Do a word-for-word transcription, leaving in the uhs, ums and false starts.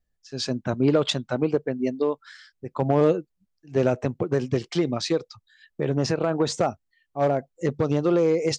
sesenta mil a ochenta mil, dependiendo de cómo, de la tempo- del, del clima, ¿cierto? Pero en ese rango está. Ahora, eh, poniéndole esto